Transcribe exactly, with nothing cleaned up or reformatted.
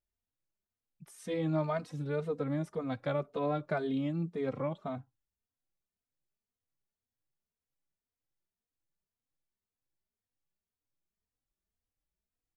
Sí, no manches, y luego terminas con la cara toda caliente y roja.